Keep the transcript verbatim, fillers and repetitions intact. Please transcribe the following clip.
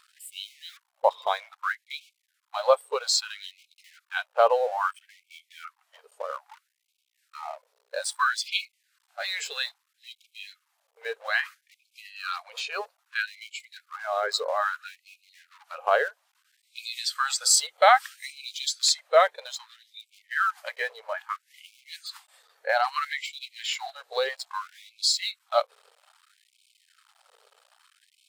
behind the braking. My left foot is sitting on the pad pedal, or if you can heat it, it would be the firewall. Um, as far as heat, I usually like to do midway the uh, windshield, and make sure that my eyes are a little bit higher. And then as far as the seat back, I want to adjust the seat back, and there's a little leak here. Again, you might have to use. And I want to make sure that my shoulder blades are in the seat up.